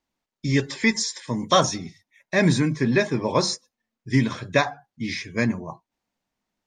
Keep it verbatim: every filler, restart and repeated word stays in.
yeṭṭef-it s tfenṭazit amzun tella tebɣest di lexdeɛ yecban wa.